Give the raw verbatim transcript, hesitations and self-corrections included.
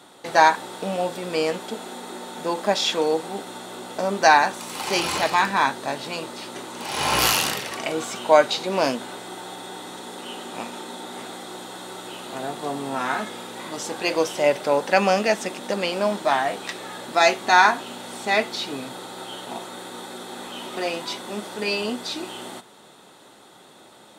dar um movimento do cachorro andar sem se amarrar, tá, gente? É esse corte de manga. Agora vamos lá. Você pregou certo a outra manga, essa aqui também não vai. Vai tá certinho. Ó. Frente com frente.